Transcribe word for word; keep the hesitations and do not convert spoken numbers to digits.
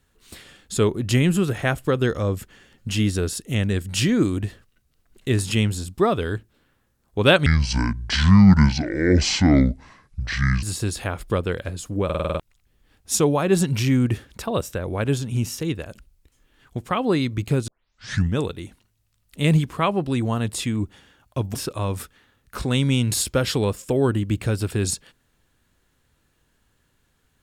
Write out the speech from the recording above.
So James was a half-brother of Jesus, and if Jude is James's brother, well, that means that Jude is also Jesus' half-brother as well. So why doesn't Jude tell us that? Why doesn't he say that? Well, probably because of humility. And he probably wanted to avoid of claiming special authority because of his